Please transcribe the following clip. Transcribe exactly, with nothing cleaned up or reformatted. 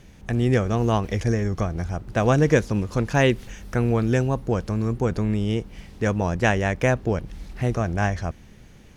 อันนี้เดี๋ยวต้องลองเอ็กซเรย์ดูก่อนนะครับแต่ว่าถ้าเกิดสมมติคนไข้กังวลเรื่องว่าปวดตรงนู้นปวดตรงนี้เดี๋ยวหมอจ่ายยาแก้ปวดให้ก่อนได้ครับ